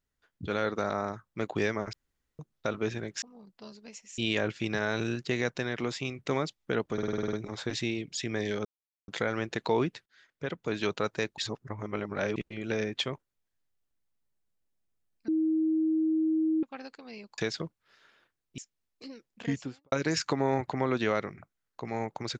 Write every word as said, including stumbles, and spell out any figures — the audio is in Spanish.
Yo la verdad me cuidé más, tal vez en ex- como dos veces. y al final llegué a tener los síntomas, pero pues no sé si, si me dio realmente COVID, pero pues yo traté de cuidarme, por ejemplo, el Embraer, de hecho, Recuerdo que me dio eso. ¿Y tus recién. padres cómo, cómo lo llevaron? ¿Cómo, cómo se